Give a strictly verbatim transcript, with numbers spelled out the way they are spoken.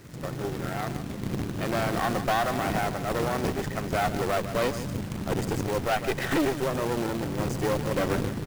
start moving around. And then on the bottom I have another one that just comes out in the right place. Uh, just a steel bracket. Just one aluminum and one steel, whatever.